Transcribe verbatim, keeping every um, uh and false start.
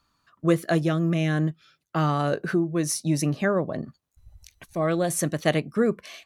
with a young man uh, who was using heroin. Far less sympathetic group.